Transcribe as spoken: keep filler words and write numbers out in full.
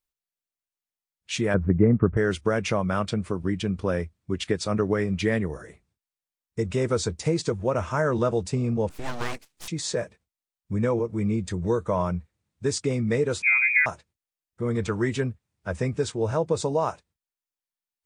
She adds the game prepares Bradshaw Mountain for region play, which gets underway in January. It gave us a taste of what a higher-level team will feel like, she said. We know what we need to work on. This game made us hot. Going into region, I think this will help us a lot.